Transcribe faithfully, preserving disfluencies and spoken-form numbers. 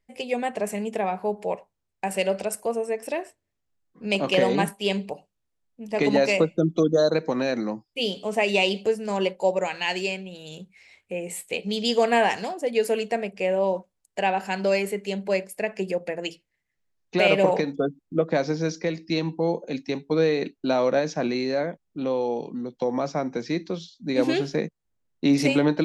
que yo me atrasé en mi trabajo por hacer otras cosas extras, me Ok, quedó más tiempo. O sea, que como ya es que cuestión tuya de reponerlo. sí, o sea, y ahí pues no le cobro a nadie ni este, ni digo nada, ¿no? O sea, yo solita me quedo trabajando ese tiempo extra que yo perdí. Claro, porque Pero entonces lo que haces es que el tiempo, el tiempo de la hora de salida lo, lo tomas antecitos, digamos ujú, ese, y sí, simplemente